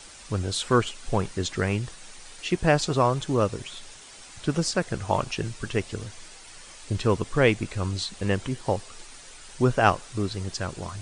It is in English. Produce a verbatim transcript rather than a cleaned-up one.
When this first point is drained, she passes on to others, to the second haunch in particular, until the prey becomes an empty hulk, without losing its outline.